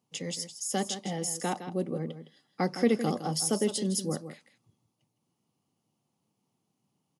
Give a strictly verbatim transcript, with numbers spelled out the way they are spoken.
such as Scott Woodward, are critical of Southerton's work.